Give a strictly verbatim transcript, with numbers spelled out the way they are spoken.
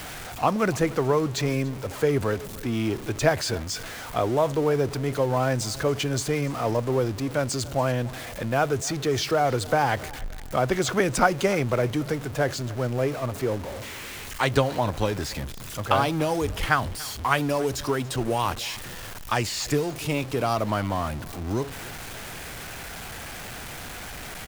I'm going to take the road team, the favorite, the, the Texans. I love the way that D'Amico Ryans is coaching his team. I love the way the defense is playing. And now that C J Stroud is back, I think it's going to be a tight game, but I do think the Texans win late on a field goal. I don't want to play this game. Okay. I know it counts. I know it's great to watch. I still can't get out of my mind. Rook